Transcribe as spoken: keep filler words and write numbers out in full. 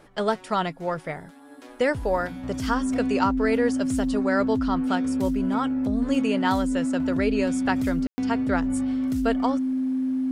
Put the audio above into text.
electronic warfare. Therefore, the task of the operators of such a wearable complex will be not only the analysis of the radio spectrum to detect threats, but also